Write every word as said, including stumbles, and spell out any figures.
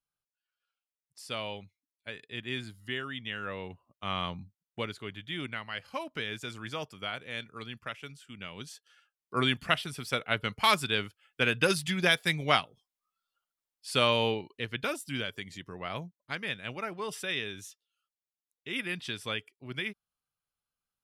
So it is very narrow um, what it's going to do. Now, my hope is, as a result of that, and early impressions, who knows, early impressions have said I've been positive that it does do that thing well. So if it does do that thing super well, I'm in. And what I will say is eight inches, like when they